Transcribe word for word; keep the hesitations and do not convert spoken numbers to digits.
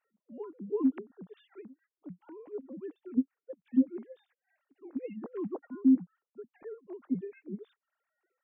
What wonder for the strength, the power, the wisdom, the tenderness, the reason overcome the terrible conditions.